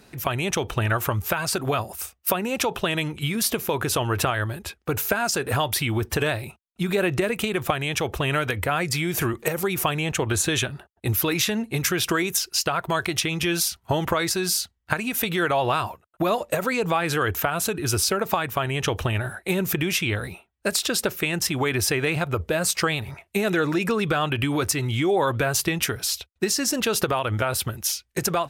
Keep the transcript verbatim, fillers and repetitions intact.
Financial planner from Facet Wealth. Financial planning used to focus on retirement, but Facet helps you with today. You get a dedicated financial planner that guides you through every financial decision. Inflation, interest rates, stock market changes, home prices. How do you figure it all out? Well, every advisor at Facet is a certified financial planner and fiduciary. That's just a fancy way to say they have the best training, and they're legally bound to do what's in your best interest. This isn't just about investments. It's about